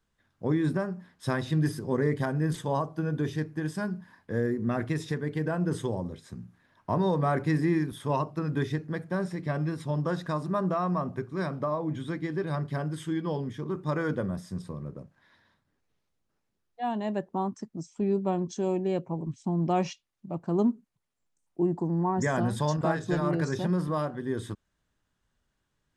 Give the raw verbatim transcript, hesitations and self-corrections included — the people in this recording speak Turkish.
O yüzden sen şimdi oraya kendin su hattını döşettirsen e, merkez şebekeden de su alırsın. Ama o merkezi su hattını döşetmektense kendi sondaj kazman daha mantıklı. Hem daha ucuza gelir hem kendi suyun olmuş olur. Para ödemezsin sonradan. Yani evet, mantıklı. Suyu bence öyle yapalım. Sondaj bakalım, uygun Yani varsa sondajcı çıkartılabilirse. arkadaşımız var biliyorsun.